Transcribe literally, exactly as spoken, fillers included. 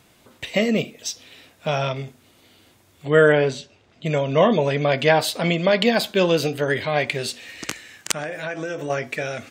pennies. Um, whereas, you know, normally my gas, I mean, my gas bill isn't very high because I, I live like, uh,